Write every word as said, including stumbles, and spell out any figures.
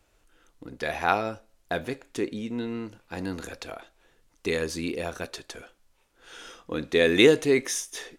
Und der Herr erweckte ihnen einen Retter, der sie errettete. Und der Lehrtext